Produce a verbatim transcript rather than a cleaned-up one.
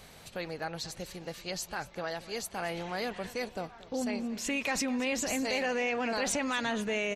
Pues invitarnos a este fin de fiesta, que vaya fiesta la Año Mayor, por cierto. Un, sí. sí, casi un mes entero sí. de, bueno, tres semanas de,